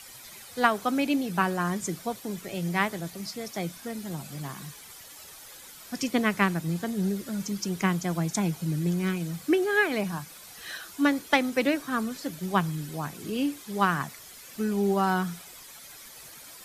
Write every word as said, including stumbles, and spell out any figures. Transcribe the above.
เราก็ไม่ได้มีบาลานซ์หรือควบคุมตัวเองได้แต่เราต้องเชื่อใจเพื่อนตลอดเวลาพอจินตนาการแบบนี้ก็นึกเออจริงๆการจะไว้ใจคนมันไม่ง่ายนะไม่ง่ายเลยค่ะมันเต็มไปด้วยความรู้สึกหวั่นไหวหวาดกลัว